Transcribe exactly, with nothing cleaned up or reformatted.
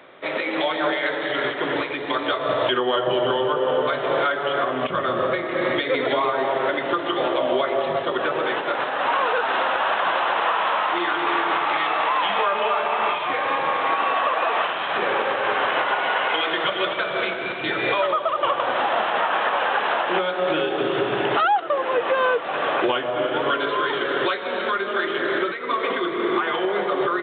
I think all your answers are just completely fucked up. You know why I pulled you over? I, I, I'm trying to think maybe why. I mean, first of all, I'm white, so it doesn't make sense. Weird. And you are black. Shit. Shit. So like a couple of chess pieces here. Oh. Not good. Oh my God. License and registration. License and registration. The thing about me too is I always, I'm very